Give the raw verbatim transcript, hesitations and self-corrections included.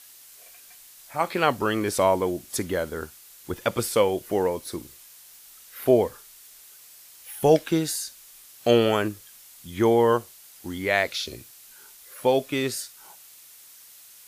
How can I bring this all together with episode four oh two? Four, focus on your reaction. Focus